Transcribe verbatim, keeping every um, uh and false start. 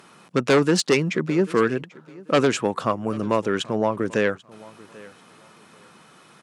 But though this danger be averted, others will come when the mother is no longer there.